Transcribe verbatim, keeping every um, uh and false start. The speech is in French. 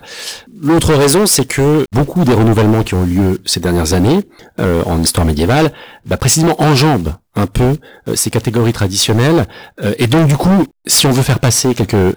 L'autre raison, c'est que beaucoup des renouvellements qui ont eu lieu ces dernières années euh, en histoire médiévale, bah, précisément enjambent un peu euh, ces catégories traditionnelles, euh, et donc du coup, si on veut faire passer quelques